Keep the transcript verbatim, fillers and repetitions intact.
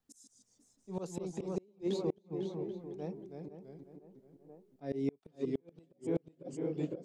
Se você entender isso, né? Aí eu